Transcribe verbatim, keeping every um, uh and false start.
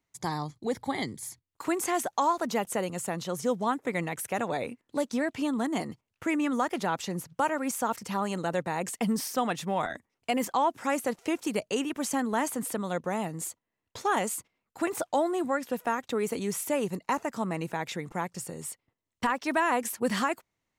style with Quince. Quince has all the jet-setting essentials you'll want for your next getaway, like European linen, premium luggage options, buttery soft Italian leather bags, and so much more. And is all priced at fifty to eighty percent less than similar brands. Plus, Quince only works with factories that use safe and ethical manufacturing practices. Pack your bags with high